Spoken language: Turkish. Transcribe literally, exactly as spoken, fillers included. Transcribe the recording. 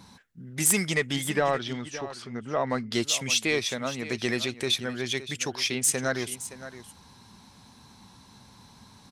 Bizim yine bilgi dağarcığımız çok sınırlı ama geçmişte yaşanan ya da gelecekte yaşanabilecek birçok şeyin senaryosu